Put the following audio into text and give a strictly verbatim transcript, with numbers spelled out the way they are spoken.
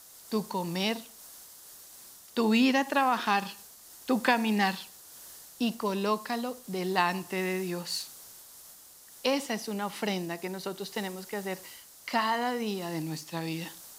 tu comer, tu ir a trabajar, tu caminar, y colócalo delante de Dios. Esa es una ofrenda que nosotros tenemos que hacer cada día de nuestra vida.